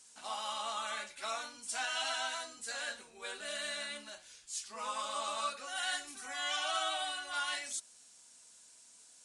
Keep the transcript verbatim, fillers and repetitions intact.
Heart content and willing, strong.